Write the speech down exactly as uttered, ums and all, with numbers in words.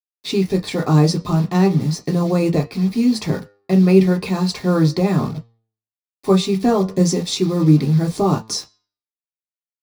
She fixed her eyes upon Agnes in a way that confused her and made her cast hers down, for she felt as if she were reading her thoughts.